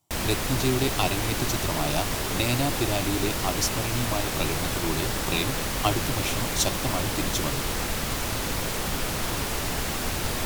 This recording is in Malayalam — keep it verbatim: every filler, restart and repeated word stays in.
രത്നജയുടെ അരങ്ങേറ്റ ചിത്രമായ നൈനാ പിരാരിയിലെ അവിസ്മരണീയമായ പ്രകടനത്തിലൂടെ പ്രേം അടുത്ത വർഷം ശക്തമായി തിരിച്ചുവന്നു.